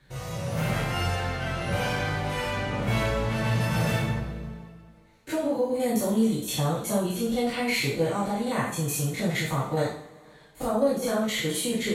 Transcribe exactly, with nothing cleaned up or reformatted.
中国国务院总理李强将于今天开始对澳大利亚进行正式访问，访问将持续至